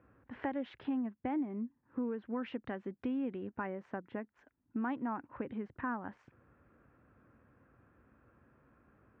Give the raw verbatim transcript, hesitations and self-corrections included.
The fetish king of Benin, who was worshipped as a deity by his subjects, might not quit his palace.